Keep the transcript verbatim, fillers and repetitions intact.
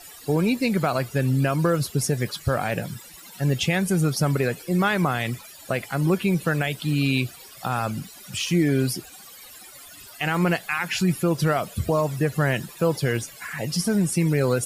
But when you think about like the number of specifics per item and the chances of somebody, like in my mind, like I'm looking for Nike um, shoes and I'm going to actually filter out twelve different filters, it just doesn't seem realistic.